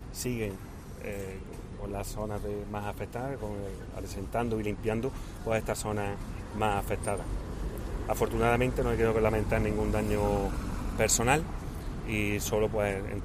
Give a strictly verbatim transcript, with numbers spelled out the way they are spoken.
siguen eh, con las zonas de, más afectadas, con el, asentando y limpiando todas estas zonas más afectadas. Afortunadamente no he tenido que lamentar ningún daño personal y solo pues